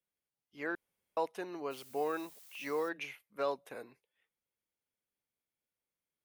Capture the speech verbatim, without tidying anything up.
Yuri Veltan was born George Veltan.